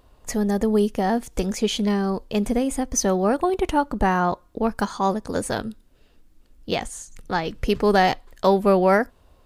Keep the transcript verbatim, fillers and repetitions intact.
to another week of Things You Should Know. In today's episode, we're going to talk about workaholism. Yes, like people that overwork